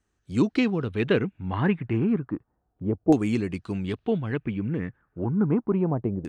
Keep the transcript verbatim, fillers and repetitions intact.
யுகேவோட weather மாறிக்கிட்டே இருக்கு. எப்போ வெயில் அடிக்கும், எப்போ மழை பெய்யும்னு ஒண்ணுமே புரிய மாட்டேங்குது.